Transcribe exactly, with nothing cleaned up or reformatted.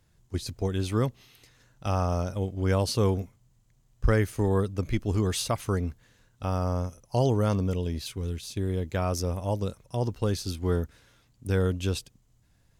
We support Israel. Uh, we also pray for the people who are suffering uh, all around the Middle East, whether it's Syria, Gaza, all the all the places where there are just